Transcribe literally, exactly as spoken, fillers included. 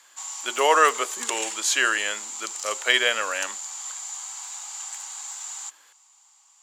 The daughter of Bethuel the Syrian, the, of Padan Aram,